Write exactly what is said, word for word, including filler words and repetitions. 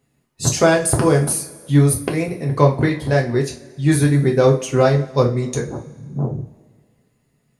Strand's poems use plain and concrete language, usually without rhyme or meter.